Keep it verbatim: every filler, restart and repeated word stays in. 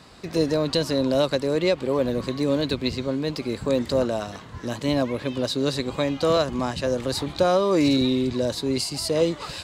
Tenemos chance en las dos categorías, pero bueno, el objetivo nuestro principalmente es que jueguen todas la, las nenas, por ejemplo la sub doce que jueguen todas, más allá del resultado, y la sub dieciséis